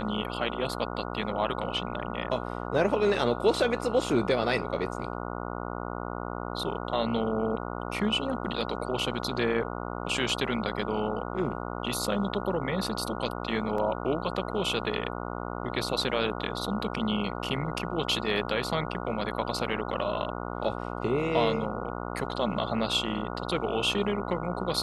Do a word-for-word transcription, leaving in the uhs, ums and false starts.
に入りやすかったっていうのはあるかもしれないね。あ、なるほどね。あの、校舎別募集ではないのか、別に。そう、あの、求人アプリだと校舎別で募集してるんだけど、うん、実際のところ面接とかっていうのは大型校舎で受けさせられて、その時に勤務希望地で第三希望まで書かされるから、あ、へー。あの、極端な話、例えば教えれる科目が少